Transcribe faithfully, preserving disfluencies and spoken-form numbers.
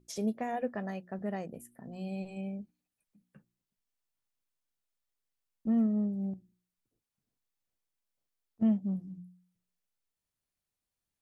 いち、にかいあるかないかぐらいですかね。うんうんうん。うんうん